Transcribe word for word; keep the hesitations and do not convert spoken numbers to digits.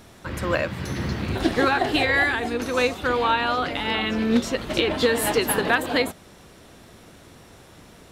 To live. I grew up here, I moved away for a while, and it just, it's the best place.